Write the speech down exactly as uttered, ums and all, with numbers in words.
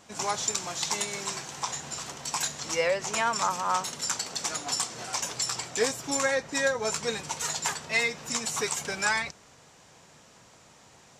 Washing machine. There's Yamaha. Yamaha. This school right here was built in eighteen sixty-nine.